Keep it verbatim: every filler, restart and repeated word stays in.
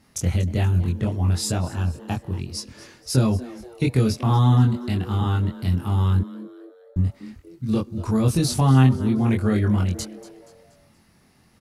to head down. We don't want to sell out of equities. So it goes on and on and on. Look, growth is fine. We want to grow your money too.